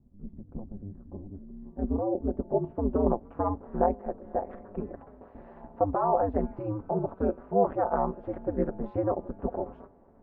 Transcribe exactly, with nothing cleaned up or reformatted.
is de klok erin gekomen. En vooral met de komst van Donald Trump lijkt het tij gekeerd. Van Baal en zijn team kondigden vorig jaar aan zich te willen bezinnen op de toekomst.